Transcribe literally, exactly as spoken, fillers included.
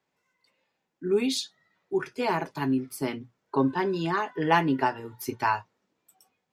Luis urte hartan hil zen, konpainia lanik gabe utzita.